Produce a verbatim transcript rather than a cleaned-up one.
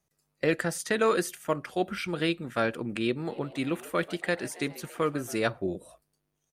El Castello ist von tropischem Regenwald umgeben und die Luftfeuchtigkeit ist demzufolge sehr hoch.